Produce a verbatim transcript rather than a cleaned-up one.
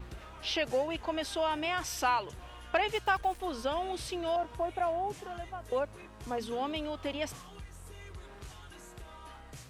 chegou e começou a ameaçá-lo. Para evitar confusão, o senhor foi para outro elevador, mas o homem o teria